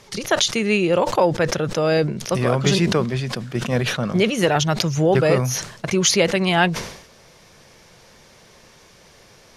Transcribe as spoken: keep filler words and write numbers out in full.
tridsaťštyri rokov, Petr, to je... To, jo, akože, beží to, beží to pekne rýchle, no. Nevyzeráš na to vôbec. Ďakujem. A ty už si aj tak nejak